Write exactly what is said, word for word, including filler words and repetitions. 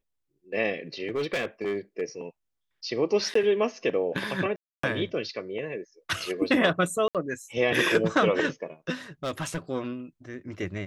ね、じゅうごじかんやってるって、その、仕事してますけど、働かれてニートにしか見えないですよ。じゅうごじかん。いや、そうです。部屋にこもってるわけですから。まあ、パソコンで見てね、